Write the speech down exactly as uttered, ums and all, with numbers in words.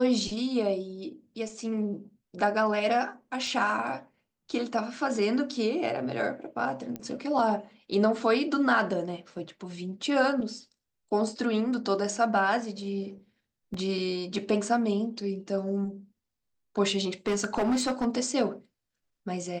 tecnologia e, e assim, da galera achar que ele tava fazendo o que era melhor pra pátria, não sei o que lá. E não foi do nada, né? Foi tipo vinte anos construindo toda essa base de, de, de pensamento. Então, poxa, a gente pensa como isso aconteceu. Mas é,